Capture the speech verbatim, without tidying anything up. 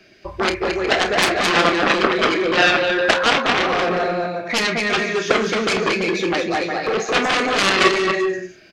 Parents, the social things you might like. If someone is